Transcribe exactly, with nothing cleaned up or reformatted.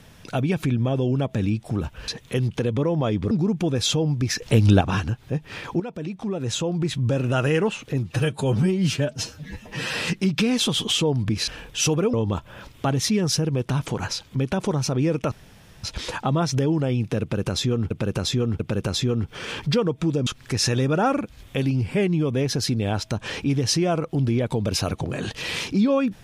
había filmado una película, entre broma y broma, un grupo de zombies en La Habana, ¿eh? Una película de zombies verdaderos, entre comillas, y que esos zombies, sobre una broma, parecían ser metáforas, metáforas abiertas a más de una interpretación, interpretación, interpretación. Yo no pude que celebrar el ingenio de ese cineasta y desear un día conversar con él. Y hoy